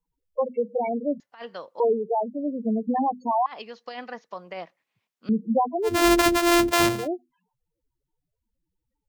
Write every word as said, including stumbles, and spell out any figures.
porque traen respaldo o igual si les hacemos una machada, ellos pueden responder. Ya